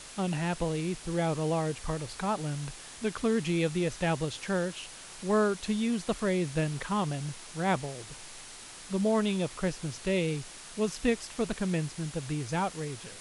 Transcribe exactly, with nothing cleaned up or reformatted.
Unhappily, throughout a large part of Scotland, the clergy of the established church were, to use the phrase then common, rabbled. The morning of Christmas Day was fixed for the commencement of these outrages.